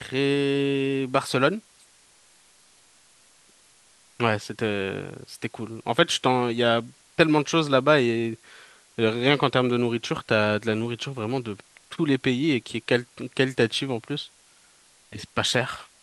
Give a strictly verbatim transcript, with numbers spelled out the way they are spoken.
Ré... Barcelone. Ouais, c'était c'était cool. En fait, je t'en... il y a tellement de choses là-bas et euh, rien qu'en termes de nourriture, t'as de la nourriture vraiment de tous les pays et qui est qual- qualitative en plus. Et c'est pas cher.